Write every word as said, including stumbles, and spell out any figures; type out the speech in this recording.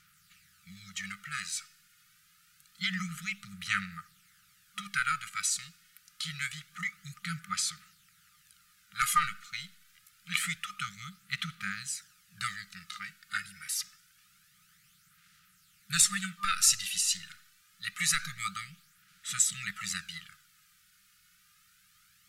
ou Dieu ne plaise. Il l'ouvrit pour bien moins. Tout alla de façon qu'il ne vit plus aucun poisson. La faim le prit, il fut tout heureux et tout aise de rencontrer un limaçon. Ne soyons pas si difficiles. Les plus accommodants, ce sont les plus habiles.